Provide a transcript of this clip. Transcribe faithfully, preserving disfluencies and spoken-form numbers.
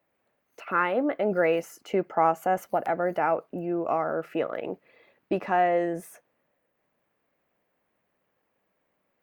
time and grace to process whatever doubt you are feeling, because